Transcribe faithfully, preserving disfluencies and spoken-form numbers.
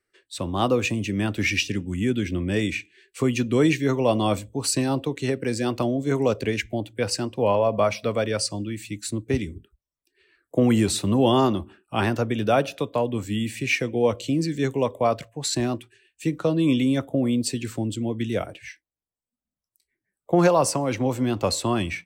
somado aos rendimentos distribuídos no mês, foi de dois vírgula nove por cento, o que representa um vírgula três ponto percentual abaixo da variação do I F I X no período. Com isso, no ano, a rentabilidade total do V I F chegou a quinze vírgula quatro por cento, ficando em linha com o índice de fundos imobiliários. Com relação às movimentações,